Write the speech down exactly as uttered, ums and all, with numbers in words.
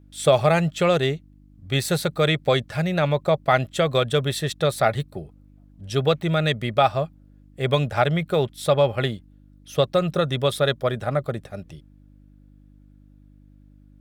ସହରାଞ୍ଚଳରେ, ବିଶେଷକରି ପୈଥାନୀ ନାମକ ପାଞ୍ଚ ଗଜବିଶିଷ୍ଟ ଶାଢ଼ୀକୁ ଯୁବତୀମାନେ ବିବାହ ଏବଂ ଧାର୍ମିକ ଉତ୍ସବ ଭଳି ସ୍ୱତନ୍ତ୍ର ଦିବସରେ ପରିଧାନ କରିଥାନ୍ତି ।